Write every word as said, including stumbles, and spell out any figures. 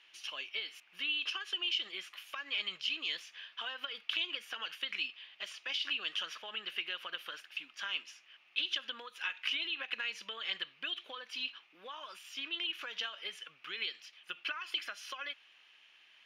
toy is. The transformation is fun and ingenious, however it can get somewhat fiddly, especially when transforming the figure for the first few times. Each of the modes are clearly recognizable and the build quality, while seemingly fragile, is brilliant. The plastics are solid